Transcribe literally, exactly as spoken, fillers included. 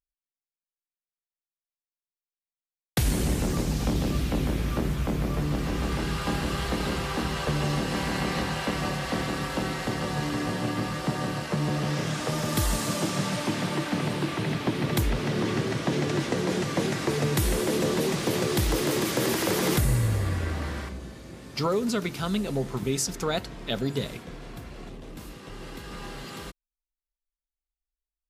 Drones are becoming a more pervasive threat every day.